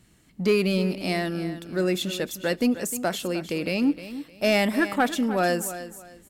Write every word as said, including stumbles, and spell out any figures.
dating and relationships, but I think especially dating. And her question was,